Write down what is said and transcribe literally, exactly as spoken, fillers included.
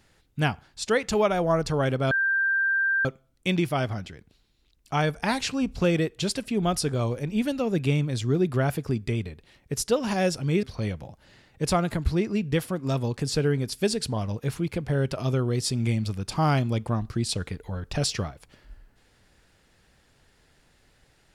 Now, straight to what I wanted to write about, Indy five hundred. I've actually played it just a few months ago, and even though the game is really graphically dated, it still has amazing playable. It's on a completely different level considering its physics model if we compare it to other racing games of the time like Grand Prix Circuit or Test Drive.